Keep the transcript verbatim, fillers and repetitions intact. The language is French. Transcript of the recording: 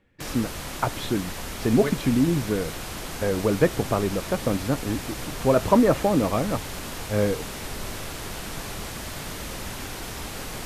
absolu. C'est le mot oui. qu'utilise euh, euh, Houellebecq pour parler de Lovecraft en disant, euh, pour la première fois en horreur, euh,